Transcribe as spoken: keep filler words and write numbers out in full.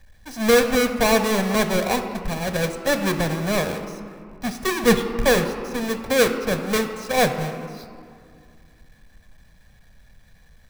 His noble father and mother occupied, as everybody knows, distinguished posts in the courts of late sovereigns.